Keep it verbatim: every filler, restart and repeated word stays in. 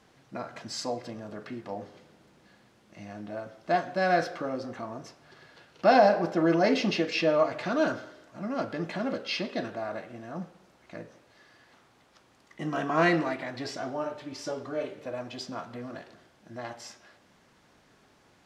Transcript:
not consulting other people. And uh, that, that has pros and cons. But with the relationship show, I kind of, I don't know, I've been kind of a chicken about it, you know? Like I, in my mind, like I just, I want it to be so great that I'm just not doing it. And that's,